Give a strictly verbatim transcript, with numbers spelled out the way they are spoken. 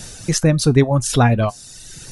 them so they won't slide up.